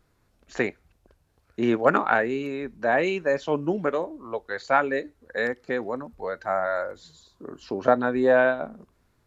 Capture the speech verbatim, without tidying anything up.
Sí. Y bueno, ahí de ahí, de esos números, lo que sale es que, bueno, pues está Susana Díaz